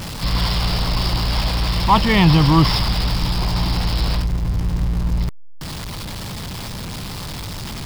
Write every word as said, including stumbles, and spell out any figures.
Watch your hands there, Bruce.